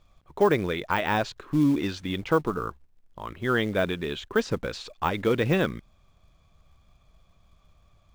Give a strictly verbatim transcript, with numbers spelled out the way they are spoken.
Accordingly, I ask who is the interpreter. On hearing that it is Chrysippus, I go to him.